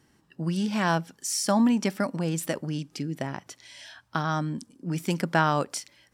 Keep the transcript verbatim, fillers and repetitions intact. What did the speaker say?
We have so many different ways that we do that. Um, we think about